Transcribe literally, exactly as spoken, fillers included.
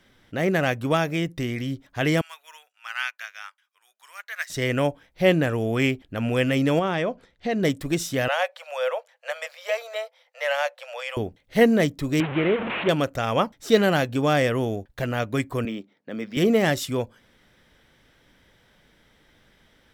na ina rangi wa gĩtĩri harĩa magũrũ marangaga. Rungu rwa ndaraca ĩno hena rũĩ na mwena-inĩ wayo hena itugĩ cia rangi mwerũ na mĩthia-inĩ nĩ rangi mũirũ. Hena itugĩ igĩrĩ cia matawa ciena rangi wa yellow kana ngoikoni na mĩthia-inĩ yacio